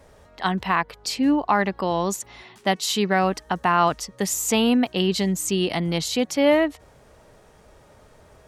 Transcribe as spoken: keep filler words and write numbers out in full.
unpack two articles that she wrote about the same agency initiative.